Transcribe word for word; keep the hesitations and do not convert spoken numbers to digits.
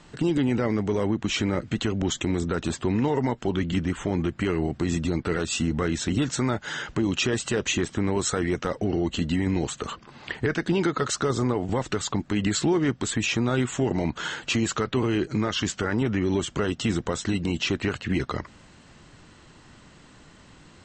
Книга недавно была выпущена петербургским издательством «Норма» под эгидой фонда первого президента России Бориса Ельцина при участии Общественного совета «Уроки девяностых». Эта книга, как сказано в авторском предисловии, посвящена реформам, через которые нашей стране довелось пройти за последние четверть века.